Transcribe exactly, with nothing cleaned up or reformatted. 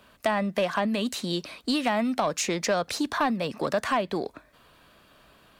但北韩媒体依然保持着批判美国的态度。